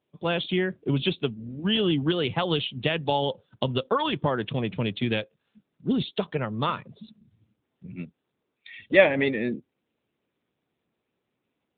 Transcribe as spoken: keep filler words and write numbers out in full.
last year. It was just the really, really hellish dead ball of the early part of twenty twenty-two that really stuck in our minds. Mm-hmm. Yeah, I mean, it,